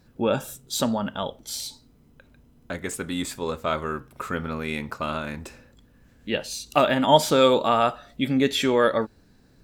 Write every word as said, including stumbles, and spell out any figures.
with someone else. I guess that'd be useful if I were criminally inclined. Yes. Uh, and also, uh, you can get your